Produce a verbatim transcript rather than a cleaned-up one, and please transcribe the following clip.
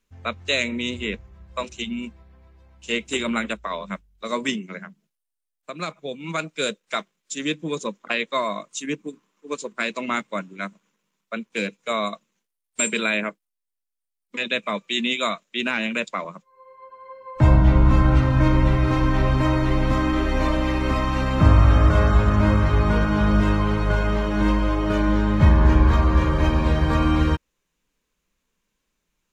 รับแจ้งมีเหตุต้องทิ้งเค้กที่กำลังจะเป่าครับแล้วก็วิ่งเลยครับสำหรับผมวันเกิดกับชีวิตผู้ประสบภัยก็ชีวิตผู้ผู้ประสบภัยต้องมาก่อนอยู่แล้วครับวันเกิดก็ไม่เป็นไรครับไม่ได้เป่าปีนี้ก็ปีหน้ายังได้เป่าครับ